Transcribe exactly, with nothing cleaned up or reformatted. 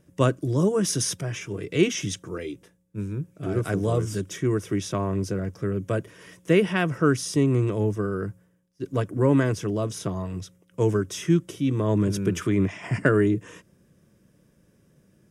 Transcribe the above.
But Lois especially, A, she's great. Mm-hmm. Uh, I love voice. the two or three songs that I clearly, but they have her singing over, like, romance or love songs over two key moments mm. between Harry